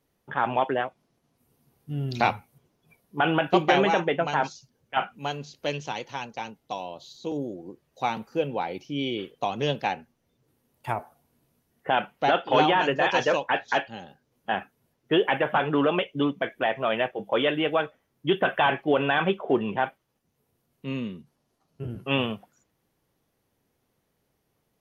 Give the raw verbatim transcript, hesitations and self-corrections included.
ทำม็อบแล้วครับมันมันจริงๆไม่จำเป็นต้องทำครับมันเป็นสายทางการต่อสู้ความเคลื่อนไหวที่ต่อเนื่องกันครับครับแล้วขออนุญาตเลยนะอาจจะอ่าคืออาจจะฟังดูแล้วไม่ดูแปลกๆหน่อยนะผมขออนุญาตเรียกว่ายุทธการกวนน้ำให้ขุ่นครับอืมอืมอืม